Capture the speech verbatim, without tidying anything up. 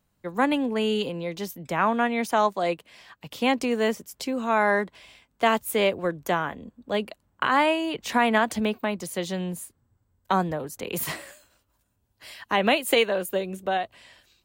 you're running late and you're just down on yourself, like, I can't do this, it's too hard, that's it, we're done. Like, I try not to make my decisions on those days. I might say those things, but